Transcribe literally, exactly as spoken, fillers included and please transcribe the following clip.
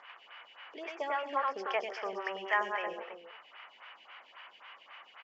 Please tell me how to get to Meydan Lane.